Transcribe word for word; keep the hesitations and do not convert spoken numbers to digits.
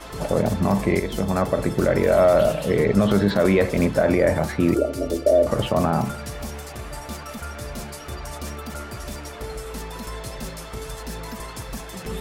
Sabemos, ¿no?, que eso es una particularidad. Eh, no sé si sabías que en Italia es así, digamos, que cada persona...